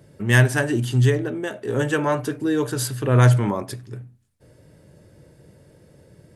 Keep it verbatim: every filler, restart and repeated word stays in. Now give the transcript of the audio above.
Yani sence ikinci el mi önce mantıklı yoksa sıfır araç mı mantıklı?